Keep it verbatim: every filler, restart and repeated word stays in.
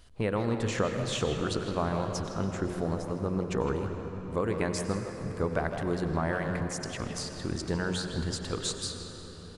He had only to shrug his shoulders at the violence and untruthfulness of the majority, vote against them, and go back to his admiring constituents, to his dinners and his toasts.